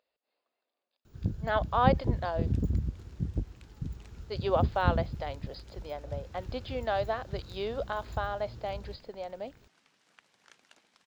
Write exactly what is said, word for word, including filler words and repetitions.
Now, I didn't know that you are far less dangerous to the enemy. And did you know that? That you are far less dangerous to the enemy?